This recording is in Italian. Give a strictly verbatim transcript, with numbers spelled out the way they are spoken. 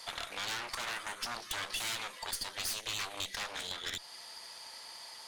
non ha ancora raggiunto appieno questa visibile unità nella verità.